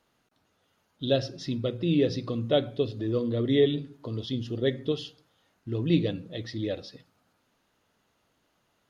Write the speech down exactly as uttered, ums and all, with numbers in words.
Las simpatías y contactos de don Gabriel con los insurrectos lo obligan a exiliarse.